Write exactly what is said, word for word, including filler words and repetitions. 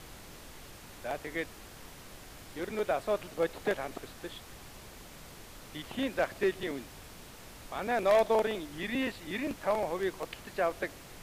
За тэгээд ер нь бол асуудал бодиттой хандах ёстой шүү дээ. Дэлхийн зах зээлийн үн манай ноолуурын ninety-ninety-five хувийг худалдаж авдаг